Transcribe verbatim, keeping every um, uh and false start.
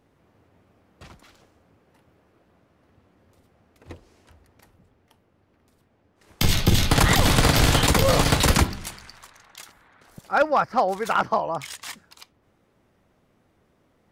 哎，我操！我被打倒了。